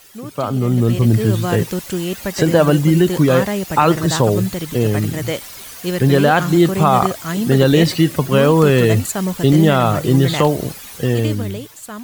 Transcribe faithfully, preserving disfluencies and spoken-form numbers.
Sind der valide kunne jeg aldrig sove. Men jeg lærte lige et par, men jeg læste lige et par breve, øh, inden jeg, inden jeg sov. Øh.